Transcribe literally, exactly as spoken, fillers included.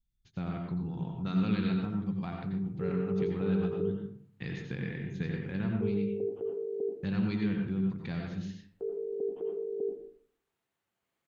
Estaba como dándole lata a mi papá que me comprara una figura de Batman. Este, se- era muy, era muy divertido porque a veces